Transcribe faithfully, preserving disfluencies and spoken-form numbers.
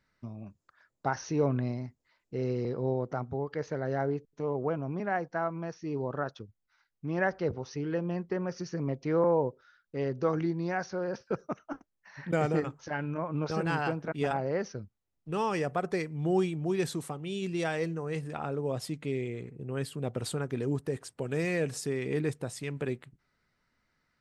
no, pasiones, eh, o tampoco que se le haya visto, bueno, mira, ahí está Messi borracho. Mira que posiblemente Messi se metió eh, dos lineazos de eso. No, no, O no, sea, no, no no, se nada. encuentra Y nada a- de eso. no, y aparte, muy, muy de su familia, él no es algo así que, no es una persona que le gusta exponerse, él está siempre